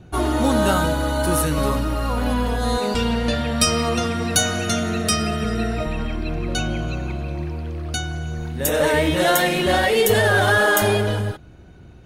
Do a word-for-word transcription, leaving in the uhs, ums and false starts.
Bundan tu zindon. La ilahe illallah.